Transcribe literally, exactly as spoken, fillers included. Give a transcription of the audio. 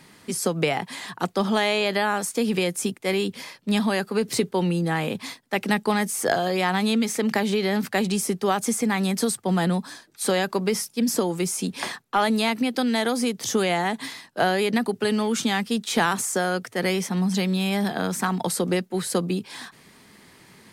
sobě. A tohle je jedna z těch věcí, které mě ho jakoby připomínají. Tak nakonec já na něj myslím každý den, v každé situaci si na něco vzpomenu, co jakoby s tím souvisí. Ale nějak mě to nerozjitřuje. Jednak uplynul už nějaký čas, který samozřejmě je, sám o sobě působí.